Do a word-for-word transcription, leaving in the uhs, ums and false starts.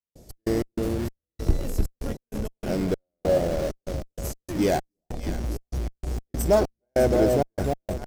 And uh, yeah, it's not bad, but it's not